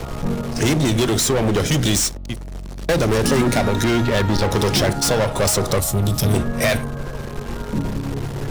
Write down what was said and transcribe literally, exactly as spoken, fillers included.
A hibrid görög szó amúgy a hybris, amelyet leginkább a gőg elbizakodottság szavakkal szoktak fordítani.